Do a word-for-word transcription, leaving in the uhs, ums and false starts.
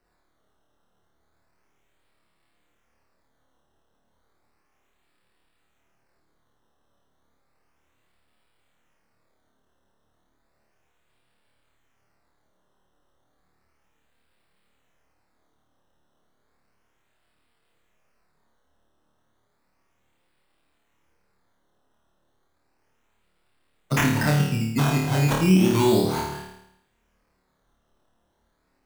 الروح